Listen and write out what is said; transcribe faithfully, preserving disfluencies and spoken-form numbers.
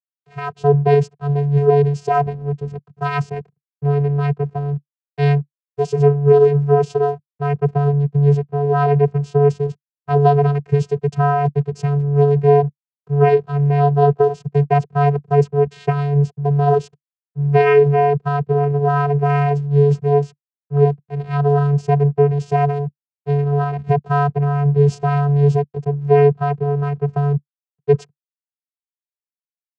capsule based on the U eighty-seven, which is a classic Neumann microphone. And this is a really versatile microphone. You can use it for a lot of different sources. I love it on acoustic guitar. I think it sounds really good. Great on male vocals. I think that's probably the place where it shines the most. Very, very popular. And a lot of guys use this with an Avalon seven thirty-seven in a lot of hip hop and R and B style music. It's a very popular microphone. It's